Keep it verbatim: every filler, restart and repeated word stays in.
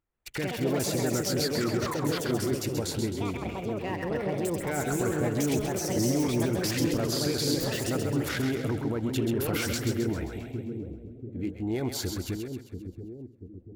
Как вела себя нацистская верхушка в эти последние дни? Как проходил Нюрнбергский процесс над бывшими руководителями фашистской Германии? Ведь немцы потеряли.